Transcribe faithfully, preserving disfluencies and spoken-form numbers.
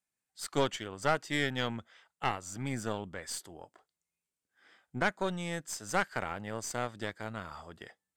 Skočil za tieňom a zmizol bez stôp. Nakoniec zachránil sa vďaka náhode.